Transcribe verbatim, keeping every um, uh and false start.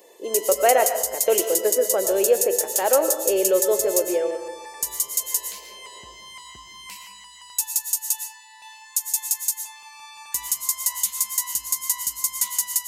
y mi papá era católico, entonces cuando ellos se casaron, eh, los dos se volvieron.